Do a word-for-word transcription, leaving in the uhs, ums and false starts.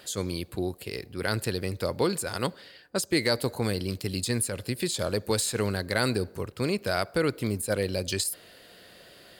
Somipu, che durante l'evento a Bolzano ha spiegato come l'intelligenza artificiale può essere una grande opportunità per ottimizzare la gestione